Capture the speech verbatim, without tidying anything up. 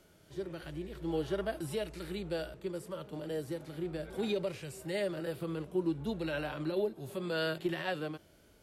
جربة قاعدين يخدموا جربة. زيارة الغريبة كما سمعتم معناها زيارة الغريبة قوية برشا السنة، معناها فما نقولوا الدوبل على العام الأول، وفما كالعادة